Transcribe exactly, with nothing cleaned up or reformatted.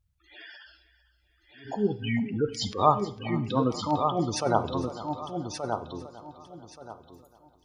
Au cours du Le Petit Bras, dans le canton de Falardeau.